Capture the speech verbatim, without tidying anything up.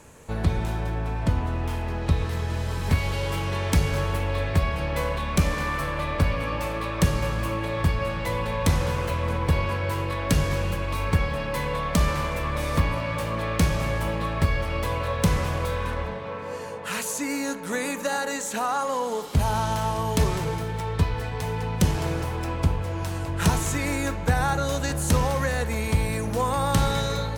Hollow of power, I see a battle that's already won.